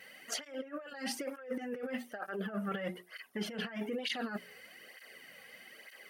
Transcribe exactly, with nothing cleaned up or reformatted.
Teulu welais di flwyddyn ddiwethaf yn hyfryd, felly rhaid i ni siarad.